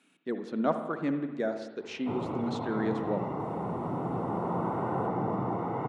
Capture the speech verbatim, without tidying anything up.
It was enough for him to guess that she was the mysterious woman.